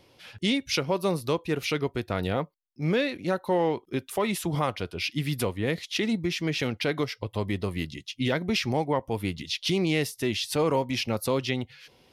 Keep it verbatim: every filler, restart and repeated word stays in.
I przechodząc do pierwszego pytania, my jako twoi słuchacze też i widzowie chcielibyśmy się czegoś o tobie dowiedzieć. I jakbyś mogła powiedzieć, kim jesteś, co robisz na co dzień,